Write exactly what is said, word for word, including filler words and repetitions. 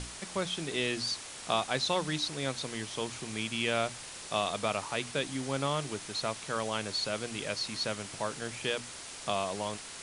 My question is, uh, I saw recently on some of your social media uh, about a hike that you went on with the South Carolina seven, the S C seven partnership, uh, along